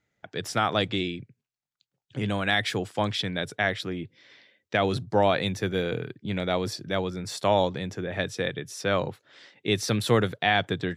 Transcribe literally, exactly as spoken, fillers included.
It's not like a, you know, an actual function that's actually that was brought into the, you know, that was that was installed into the headset itself. It's some sort of app that they're